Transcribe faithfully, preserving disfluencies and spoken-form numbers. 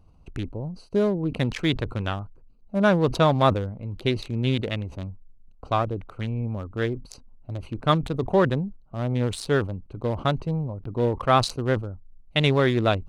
people. Still, we can treat a Kunak, and I will tell Mother in case you need anything, clotted cream or grapes, and if you come to the cordon, I'm your servant to go hunting or to go across the river, anywhere you like.